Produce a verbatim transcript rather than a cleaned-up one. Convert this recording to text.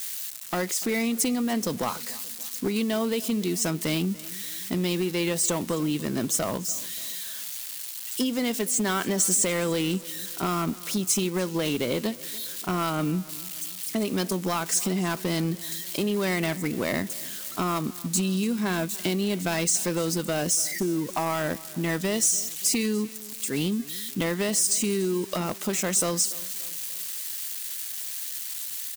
are experiencing a mental block where you know they can do something and maybe they just don't believe in themselves. Even if it's not necessarily um, P T related, um, I think mental blocks can happen anywhere and everywhere. Um, do you have any advice for those of us who are nervous to dream, nervous to uh, push ourselves